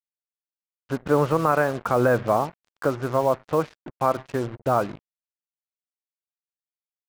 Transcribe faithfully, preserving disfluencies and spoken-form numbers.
Wyprężona ręka lewa wskazywała coś uparcie w dali.